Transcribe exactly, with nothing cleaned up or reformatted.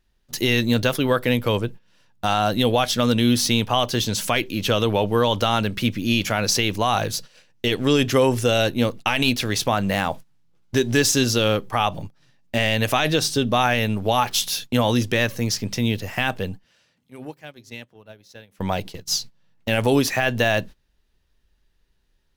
It, you know, definitely working in COVID. Uh, you know, watching on the news, seeing politicians fight each other while we're all donned in P P E trying to save lives. It really drove the, you know, I need to respond now. That this is a problem. And if I just stood by and watched, you know, all these bad things continue to happen, you know, what kind of example would I be setting for my kids? And I've always had that